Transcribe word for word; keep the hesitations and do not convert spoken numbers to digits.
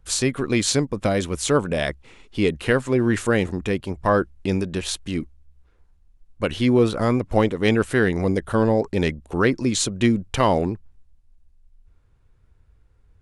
secretly sympathized with Servadac, he had carefully refrained from taking part in the dispute. But he was on the point of interfering when the colonel, in a greatly subdued tone,